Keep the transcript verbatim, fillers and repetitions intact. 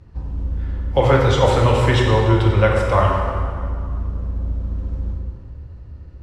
Or it is often not feasible due to the lack of time.